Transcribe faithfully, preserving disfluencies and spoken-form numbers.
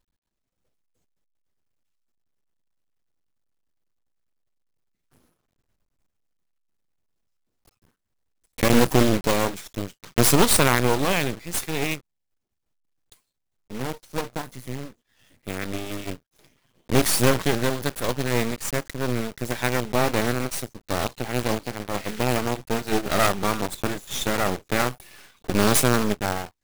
كأن كنت اه مشفتوش. بس بص انا يعني والله يعني بحس كده ايه ان هو الطفوله بتاعتي فاهم يعني ميكس زي ما كده زي ما قلت لك في الأول كده، هي ميكسات كده من كذا حاجه في بعض. يعني انا مثلا كنت اكتر حاجه زي ما قلت لك انا بحبها لما كنت بنزل العب بقى مع اصحابي في الشارع وبتاع. كنا مثلا بتاع